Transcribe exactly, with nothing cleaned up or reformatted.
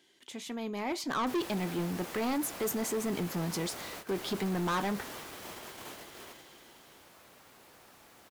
Patricia May Marish, and I'll be interviewing the brands, businesses, and influencers who are keeping the modern